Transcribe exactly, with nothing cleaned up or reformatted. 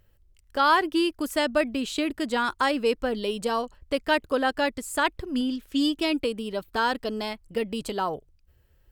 कार गी कुसै बड्डी शिड़क जां हाईवे पर लेई जाओ ते घट्ट कोला घट्ट सट्ठ मील फी घैंटे दी रफ्तार कन्नै गड्डी चलाओ।